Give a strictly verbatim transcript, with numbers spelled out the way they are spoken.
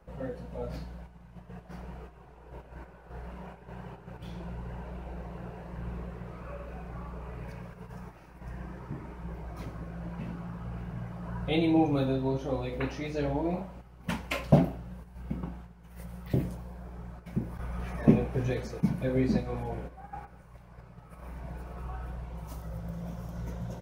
Correct class. Any movement that will show, like the trees are moving, and it projects it, every single movement.